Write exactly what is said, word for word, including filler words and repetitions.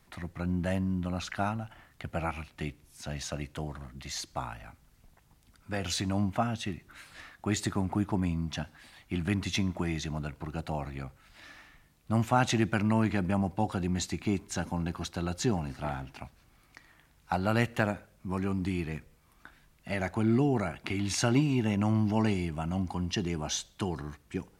intraprendendo la scala che per altezza il salitor dispaia. Versi non facili, questi con cui comincia il venticinquesimo del Purgatorio. Non facili per noi che abbiamo poca dimestichezza con le costellazioni, tra l'altro. Alla lettera voglio dire, era quell'ora che il salire non voleva, non concedeva storpio